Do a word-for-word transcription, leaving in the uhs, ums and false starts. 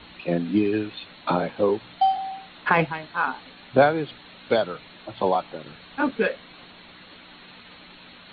can use, I hope. Hi, hi, hi. That is better. That's a lot better. Oh, good.